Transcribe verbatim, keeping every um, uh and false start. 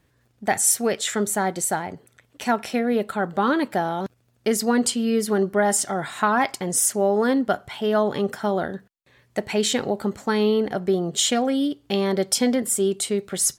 that switch from side to side. Calcarea carbonica is one to use when breasts are hot and swollen but pale in color. The patient will complain of being chilly and a tendency to pers-